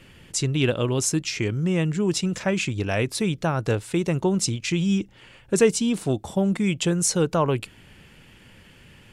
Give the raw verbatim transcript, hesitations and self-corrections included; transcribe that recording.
经历了俄罗斯全面入侵开始以来最大的飞弹攻击之一，而在基辅空域侦测到了